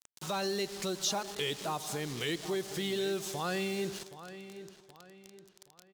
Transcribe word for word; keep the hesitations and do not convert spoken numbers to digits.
Have a little chat, it have to make we feel fine.